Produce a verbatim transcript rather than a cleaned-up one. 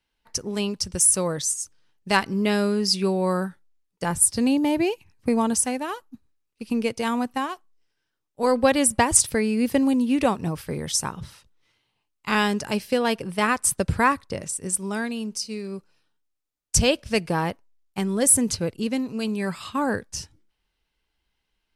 link to the source that knows your destiny, maybe, if we want to say that. You can get down with that. Or what is best for you, even when you don't know for yourself. And I feel like that's the practice, is learning to take the gut and listen to it, even when your heart